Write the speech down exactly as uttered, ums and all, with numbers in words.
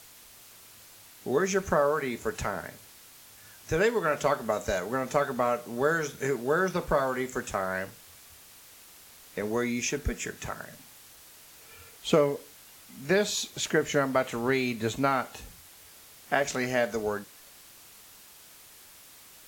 Where's your priority for time? Today we're going to talk about that. We're going to talk about where's where's the priority for time and where you should put your time. So this scripture I'm about to read does not actually have the word